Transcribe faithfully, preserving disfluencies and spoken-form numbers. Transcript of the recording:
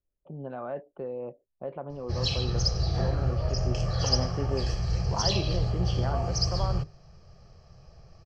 ان الاوقات آه، هيطلع مني اوردرات بايظه، العملاء هيشتكوا، هنعتذر، وعادي الدنيا بتمشي يعني. بس طبعا